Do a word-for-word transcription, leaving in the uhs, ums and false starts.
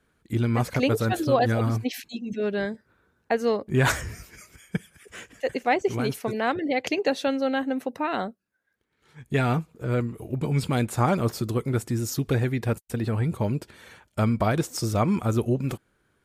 Elon Musk hat bei seinen Firmen, so, als ja, ob es nicht fliegen würde. Also, ja. ich weiß ich nicht, vom Namen her klingt das schon so nach einem Fauxpas. Ja, ähm, um, um es mal in Zahlen auszudrücken, dass dieses Super Heavy tatsächlich auch hinkommt. Ähm, beides zusammen, also oben